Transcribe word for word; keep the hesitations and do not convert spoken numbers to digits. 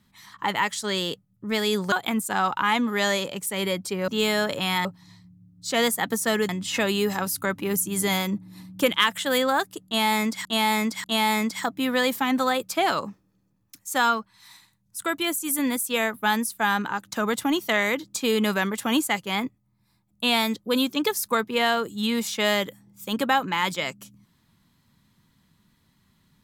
I've actually really loved, and so I'm really excited to with you and share this episode and show you how Scorpio season can actually look and and and help you really find the light too. So Scorpio season this year runs from October twenty-third to November twenty-second. And when you think of Scorpio, you should think about magic.